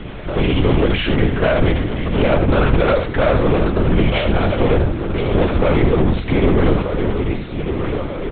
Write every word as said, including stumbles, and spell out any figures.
ее большевиками, и однажды рассказывала, как лично, что творила русские